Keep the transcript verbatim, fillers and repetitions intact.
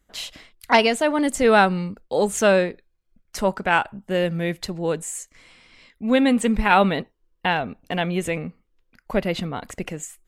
I guess I wanted to um, also talk about the move towards women's empowerment, um, and I'm using quotation marks because